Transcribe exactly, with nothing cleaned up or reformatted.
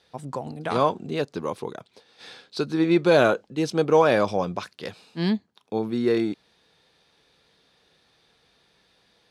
avgång då? Ja, det är en jättebra fråga. Så att vi börjar, det som är bra är att ha en backe. Mm. Och vi är ju